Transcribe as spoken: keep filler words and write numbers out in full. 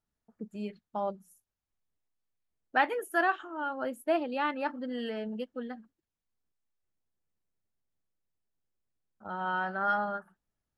كتير خالص. بعدين الصراحة هو يستاهل يعني ياخد الميداليات كلها. خلاص.